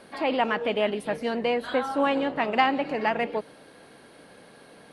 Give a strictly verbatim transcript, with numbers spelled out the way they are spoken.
Y la materialización de este sueño tan grande que es la reposición.